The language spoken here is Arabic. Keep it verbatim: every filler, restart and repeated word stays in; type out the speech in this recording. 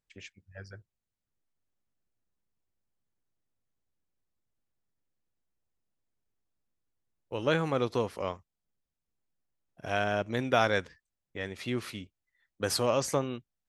مش مميزة. والله هما لطاف اه. آه، من ده على ده، يعني فيه وفيه. بس هو اصلا